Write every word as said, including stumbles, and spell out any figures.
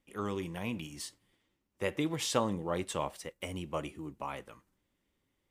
early nineties that they were selling rights off to anybody who would buy them.